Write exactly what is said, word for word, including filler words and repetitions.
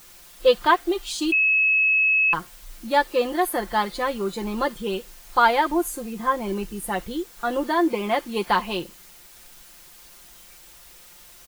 एकात्मिक शीत या केंद्र सरकारच्या योजनेमध्ये पायाभूत सुविधा निर्मितीसाठी अनुदान देण्यात येत आहे।